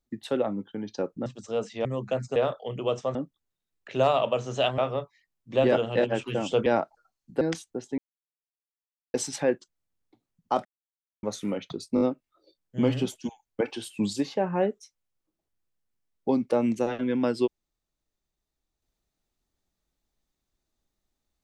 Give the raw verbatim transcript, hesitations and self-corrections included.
die Zölle angekündigt hat, ne? Bis dreißig Jahre, nur ganz klar. Und über zwanzig, klar, aber das ist ja ein Jahre, bleibt ja, er dann halt ja, nicht ja, stabil. Ja, das ist das Ding. Es ist halt ab, was du möchtest, ne? Mhm. Möchtest du, möchtest du Sicherheit? Und dann sagen wir mal so,